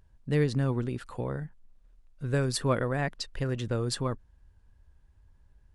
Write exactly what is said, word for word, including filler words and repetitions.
There is no relief corps. Those who are erect pillage those who are